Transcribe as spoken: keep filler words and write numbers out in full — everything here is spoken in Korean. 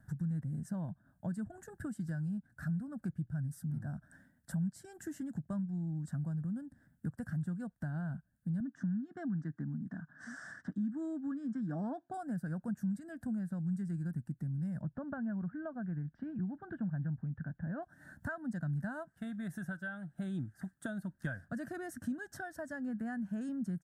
부분에 대해서 어제 홍준표 시장이 강도 높게 비판했습니다. 음. 정치인 출신이 국방부 장관으로는 역대 간 적이 없다. 왜냐하면 중립의 문제 때문이다. 자, 이 부분이 이제 여권에서 여권 중진을 통해서 문제 제기가 됐기 때문에 어떤 방향으로 흘러가게 될지 이 부분도 좀 관전 포인트 같아요. 다음 문제 갑니다. 케이비에스 사장 해임 속전속결. 어제 케이비에스 김의철 사장에 대한 해임 제치